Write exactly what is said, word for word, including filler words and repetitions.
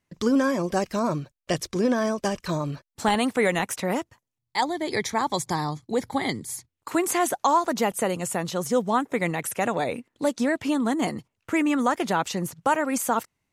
Blue Nile dot com. That's Blue Nile dot com. Planning for your next trip? Elevate your travel style with Quince. Quince has all the jet-setting essentials you'll want for your next getaway, like European linen, premium luggage options, buttery soft